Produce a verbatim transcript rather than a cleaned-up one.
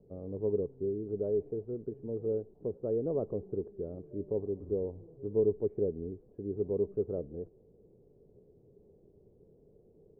Nowogrodzkiej. Wydaje się, że być może powstaje nowa konstrukcja, czyli powrót do wyborów pośrednich, czyli wyborów przez radnych.